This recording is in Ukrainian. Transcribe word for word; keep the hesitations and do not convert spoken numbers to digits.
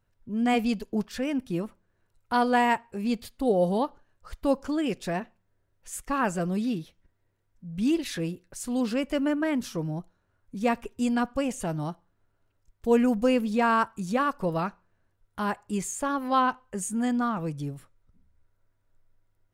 не від учинків, але від того, хто кличе, сказано їй: більший служитиме меншому, як і написано: полюбив я Якова, а Ісава зненавидів.